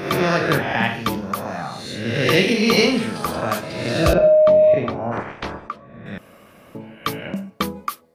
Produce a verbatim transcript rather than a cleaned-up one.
I feel like they're backing you around. They can be dangerous, but